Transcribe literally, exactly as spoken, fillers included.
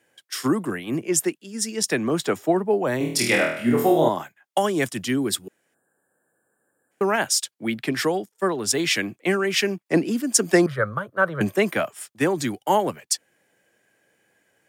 TruGreen is the easiest and most affordable way to get a beautiful lawn. All you have to do is the rest. Weed control, fertilization, aeration, and even some things you might not even think of. They'll do all of it.